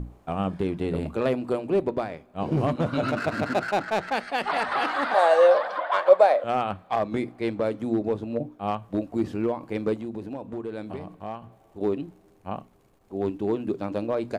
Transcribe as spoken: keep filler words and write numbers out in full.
Ah, betul betul deh. Klaim klaim klaim bye-bye. Oh. Bye-bye. Ah. Ambil kain baju apa semua. Ah. Bungkus seluar kain baju apa semua, bu dalam bil. Ah. Turun. Ah. Turun-turun duduk tangga-tangga ikat